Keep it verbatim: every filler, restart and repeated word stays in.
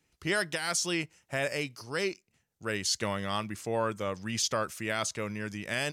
Pierre Gasly had a great race going on before the restart fiasco near the end.